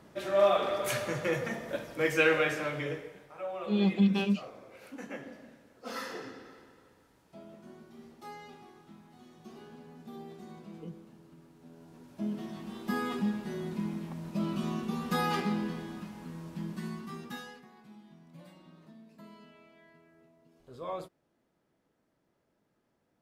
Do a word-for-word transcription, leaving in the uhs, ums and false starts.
Drug. Makes everybody sound good. I don't want to leave mm-hmm. As long as